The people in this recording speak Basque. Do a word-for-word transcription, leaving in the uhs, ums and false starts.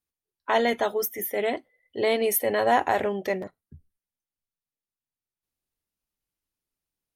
Hala eta guztiz ere, lehen izena da arruntena.